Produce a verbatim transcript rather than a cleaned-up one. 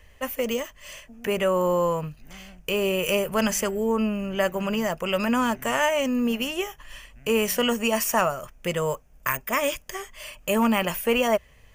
la feria, pero eh, eh, bueno, según la comunidad, por lo menos acá en mi villa, eh, son los días sábados, pero acá esta es una de las ferias de